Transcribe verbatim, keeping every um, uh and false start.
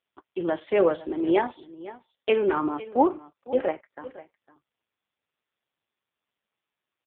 i les seues manies, era un home pur i recte.